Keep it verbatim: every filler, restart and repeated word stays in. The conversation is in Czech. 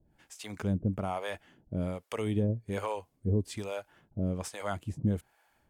s tím klientem právě projde jeho, jeho cíle, vlastně jeho nějaký směr.